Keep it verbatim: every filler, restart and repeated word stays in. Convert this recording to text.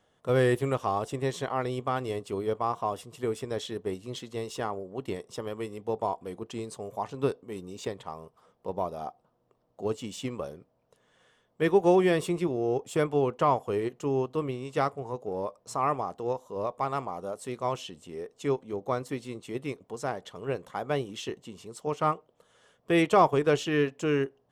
各位听众好，今天是二零一八年九月八号星期六，现在是北京时间下午五点，下面为您播报美国之音从华盛顿为您现场播报的国际新闻。美国国务院星期五宣布召回驻多米尼加共和国、萨尔瓦多和巴拿马的最高使节，就有关最近决定不再承认台湾一事进行磋商。被召回的是驻